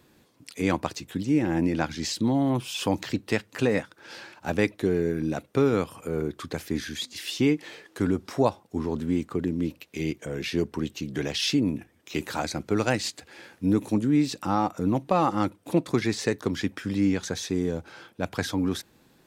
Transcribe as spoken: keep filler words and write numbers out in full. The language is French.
et en particulier à un élargissement sans critères clairs, avec euh, la peur euh, tout à fait justifiée que le poids aujourd'hui économique et euh, géopolitique de la Chine, qui écrase un peu le reste, ne conduise à, euh, non pas à un contre G sept, comme j'ai pu lire, ça c'est euh, la presse anglo-saxonne,